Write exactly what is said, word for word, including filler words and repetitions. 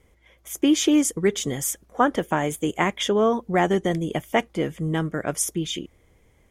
Species richness quantifies the actual rather than the effective number of species.